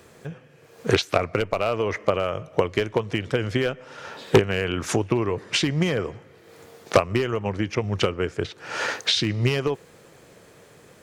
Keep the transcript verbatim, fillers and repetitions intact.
estar preparados para cualquier contingencia en el futuro, sin miedo. También lo hemos dicho muchas veces, sin miedo.